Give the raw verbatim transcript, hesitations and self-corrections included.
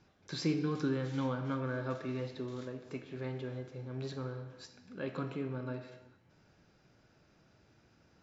to say no to them. No, I'm not gonna help you guys to like take revenge or anything. I'm just gonna like continue with my life.